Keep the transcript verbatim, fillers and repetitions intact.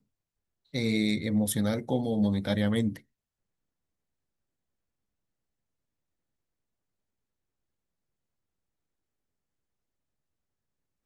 eh, emocional como monetariamente.